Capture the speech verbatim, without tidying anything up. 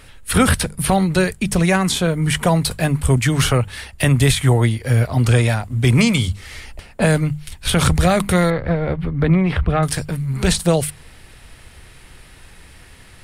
Vrucht van de Italiaanse muzikant en producer en discjockey uh, Andrea Benini. Um, ze gebruiken, uh, Benini gebruikt best wel